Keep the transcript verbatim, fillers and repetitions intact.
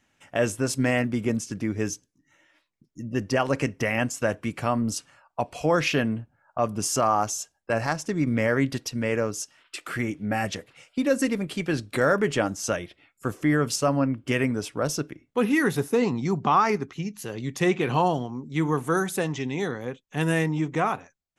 as this man begins to do his the delicate dance that becomes a portion of the sauce that has to be married to tomatoes to create magic. He doesn't even keep his garbage on site for fear of someone getting this recipe. But here's the thing. You buy the pizza, you take it home, you reverse engineer it, and then you've got it.